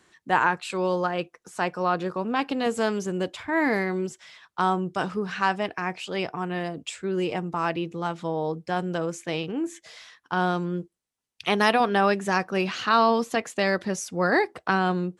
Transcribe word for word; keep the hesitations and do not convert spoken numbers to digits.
the actual like psychological mechanisms and the terms, um, but who haven't actually on a truly embodied level done those things. Um, and I don't know exactly how sex therapists work, um,